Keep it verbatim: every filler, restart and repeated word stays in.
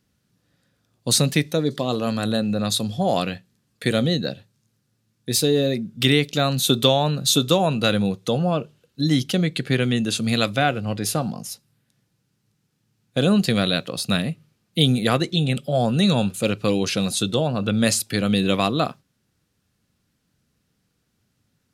Och sen tittar vi på alla de här länderna som har pyramider. Vi säger Grekland, Sudan. Sudan däremot, de har lika mycket pyramider som hela världen har tillsammans. Är det någonting vi har lärt oss? Nej. Ing- jag hade ingen aning om för ett par år sedan att Sudan hade mest pyramider av alla.